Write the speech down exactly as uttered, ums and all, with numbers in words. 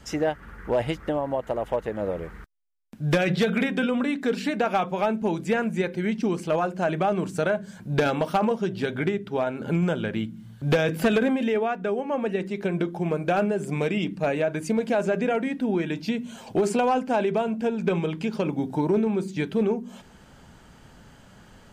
سیده و هیچ نوع ما تلفات نداریم. د جګړې د لومړۍ کرښې دغه افغان پوځیان زیاتوي چې وسلوال طالبان ورسره د مخامخ جګړې توان نه لري. د څلورمې لواء د اووم عملیاتي کنډک قومندان زمري په یاده سیمه کې ازادي راډیو ته وویل چې وسلوال طالبان تل د ملکي خلکو کورونو، مسجدونو